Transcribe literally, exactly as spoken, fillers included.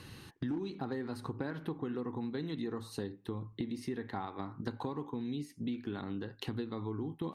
Lui aveva scoperto quel loro convegno di Rossetto e vi si recava, d'accordo con miss Bigland, che aveva voluto